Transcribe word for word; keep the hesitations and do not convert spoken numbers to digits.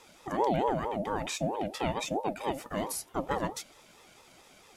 Wohl mehrere deutschen militärischen Begriff als Apparat.